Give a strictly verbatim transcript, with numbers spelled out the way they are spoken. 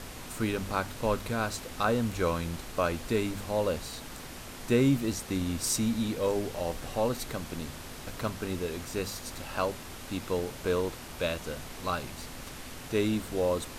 Freedom Pact podcast, I am joined by Dave Hollis. Dave is the C E O of Hollis Company, a company that exists to help people build better lives. Dave was